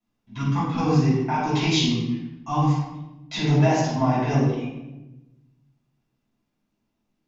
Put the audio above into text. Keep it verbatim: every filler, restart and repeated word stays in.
the proposed application of to the best of my ability.